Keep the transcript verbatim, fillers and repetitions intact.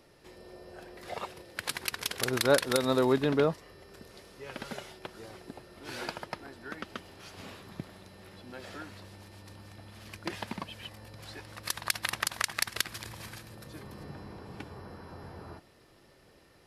What is that? Is that another widgeon, Bill? Yeah, another. Yeah. Nice drink. Some nice birds. Good. Sit. Sit.